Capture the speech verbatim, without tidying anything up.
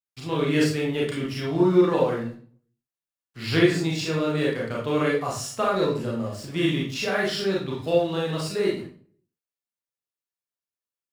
ну, если не ключевую роль в жизни человека, который оставил для нас величайшее духовное наследие.